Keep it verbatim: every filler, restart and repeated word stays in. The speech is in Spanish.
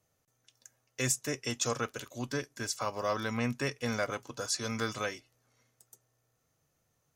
Este hecho repercute desfavorablemente en la reputación del rey.